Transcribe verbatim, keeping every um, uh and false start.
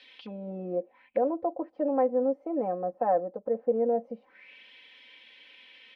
que eu não tô curtindo mais ir no cinema, sabe? Eu tô preferindo assistir